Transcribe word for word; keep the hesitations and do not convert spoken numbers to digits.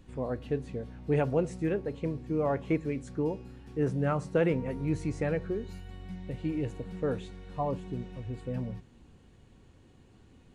for our kids here. We have one student that came through our K through eight school, is now studying at U C Santa Cruz, and he is the first college student of his family.